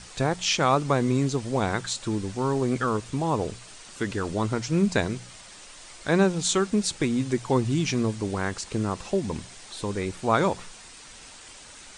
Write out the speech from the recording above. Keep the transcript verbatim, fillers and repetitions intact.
Attach shot by means of wax to the whirling Earth model, figure one hundred ten, and at a certain speed the cohesion of the wax cannot hold them, so they fly off.